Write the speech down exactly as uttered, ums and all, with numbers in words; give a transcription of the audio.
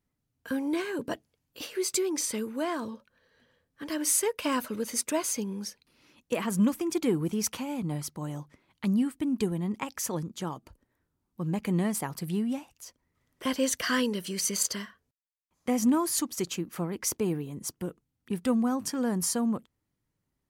Oh, no, but he was doing so well, and I was so careful with his dressings. It has nothing to do with his care, Nurse Boyle, and you've been doing an excellent job. We'll make a nurse out of you yet. That is kind of you, sister. There's no substitute for experience, but you've done well to learn so much.